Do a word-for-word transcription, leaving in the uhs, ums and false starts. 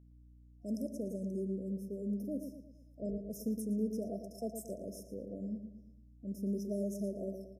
Man hat ja sein Leben irgendwo im Griff und es funktioniert ja auch trotz der Essstörung. Und für mich war es halt auch